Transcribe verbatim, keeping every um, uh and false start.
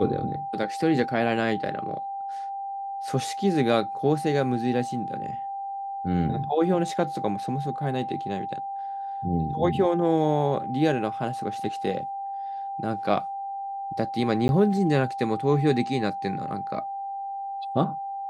そうだよね。だから一人じゃ変えられないみたいなもう、組織図が構成がむずいらしいんだよね。うん。投票の仕方とかもそもそも変えないといけないみたいな。うん。投票のリアルな話とかしてきて、なんか、だって今日本人じゃなくても投票できるようになってんの、なんか。あ